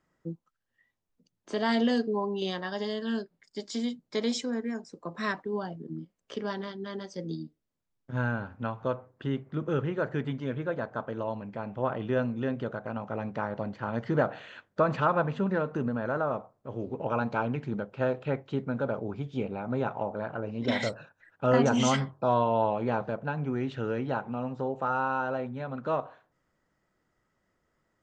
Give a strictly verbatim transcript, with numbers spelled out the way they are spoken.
จะได้เลิกงวงเงียแล้วก็จะได้เลิกจะจะจะได้ช่วยเรื่องสุขภาพด้วยแบบนี้คิดว่าน่าน่าน่าจะดีอ่าเนาะก็พี่รูปเออพี่ก็คือจริงๆอะพี่ก็อยากกลับไปลองเหมือนกันเพราะว่าไอ้เรื่องเรื่องเกี่ยวกับการออกกำลังกายตอนเช้าคือแบบตอนเช้ามันเป็นช่วงที่เราตื่นใหม่ๆแล้วเราแบบโอ้โหออกกำลังกายนึกถึงแบบแค่แค่คิดมันก็แบบโอ้ขี้เกียจแล้วไม่อยากออกแล้วอะไรเงี้ยอยากแบบเออใช่อยากนอนใช่ใช่ต่ออยากแบบนั่งอยู่เฉยๆอยากนอนลงโซฟาอะไรเงี้ยมันก็